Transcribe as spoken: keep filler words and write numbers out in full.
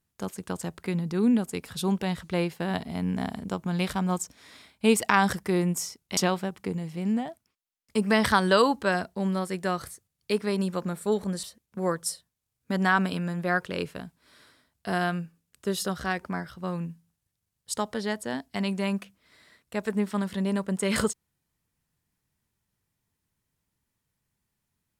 dat ik dat heb kunnen doen. Dat ik gezond ben gebleven en uh, dat mijn lichaam dat heeft aangekund en zelf heb kunnen vinden. Ik ben gaan lopen omdat ik dacht, ik weet niet wat mijn volgende wordt. Met name in mijn werkleven. Um, dus dan ga ik maar gewoon stappen zetten. En ik denk, ik heb het nu van een vriendin op een tegeltje.